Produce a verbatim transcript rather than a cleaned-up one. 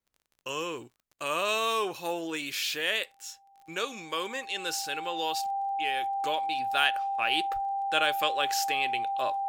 Oh. Oh, holy shit. No moment in the cinema last year got me that hype that I felt like standing up.